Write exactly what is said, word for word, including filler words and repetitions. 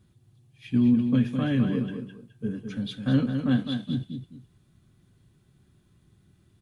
fueled by firewood with a transparent flask.